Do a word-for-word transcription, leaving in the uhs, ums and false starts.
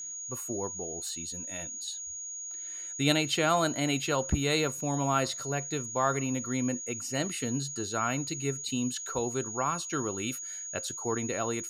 before bowl season ends. The N H L and N H L P A have formalized collective bargaining agreement exemptions designed to give teams COVID roster relief. That's according to Elliotte